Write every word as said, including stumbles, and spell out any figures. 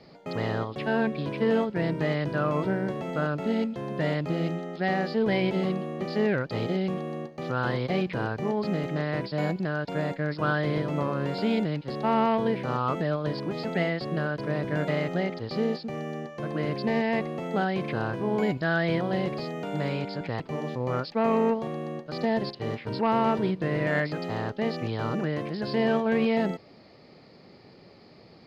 Twelve chunky children bend over, bumping, bending, vacillating, it's irritating. Friday juggles knickknacks and nutcrackers while Moy seeming to polish a bill is with the best nutcracker eclecticism. A quick snack, light juggling dialects, makes a jackal for a stroll. A statistician suavely bears a tapestry on which is a celery and